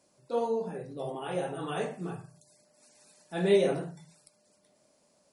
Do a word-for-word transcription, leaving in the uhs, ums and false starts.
都係羅馬人係咪？唔係，係咩人啊？